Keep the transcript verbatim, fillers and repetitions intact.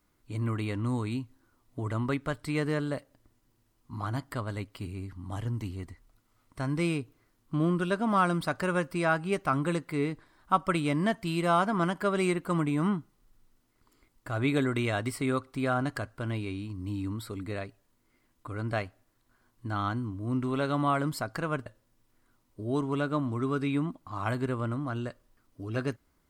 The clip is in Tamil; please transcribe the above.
என்னுடைய நோய் உடம்பை பற்றியது அல்ல, மனக்கவலைக்கு மருந்து ஏது? தந்தையே, மூன்றுலகம் ஆளும் சக்கரவர்த்தி ஆகிய தங்களுக்கு அப்படி என்ன தீராத மனக்கவலை இருக்க முடியும்? கவிகளுடைய அதிசயோக்தியான கற்பனையை நீயும் சொல்கிறாய். குழந்தாய், நான் மூன்று உலகம் ஆளும் சக்கரவர்த்தி, ஓர் உலகம் முழுவதையும் ஆளுகிறவனும் அல்ல. உலக